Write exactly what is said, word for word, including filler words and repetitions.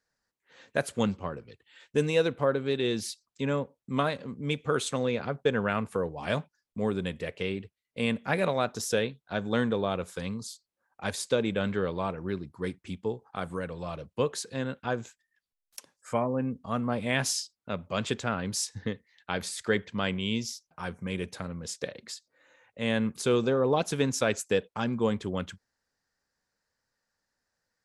That's one part of it. Then the other part of it is, you know, my, me personally, I've been around for a while, more than a decade, and I got a lot to say. I've learned a lot of things. I've studied under a lot of really great people. I've read a lot of books, and I've fallen on my ass a bunch of times. I've scraped my knees. I've made a ton of mistakes. And so there are lots of insights that I'm going to want to